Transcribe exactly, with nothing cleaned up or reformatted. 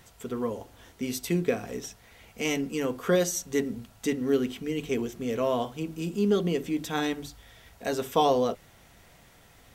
for the role. These two guys. And, you know, Chris didn't didn't really communicate with me at all. He, he emailed me a few times as a follow-up.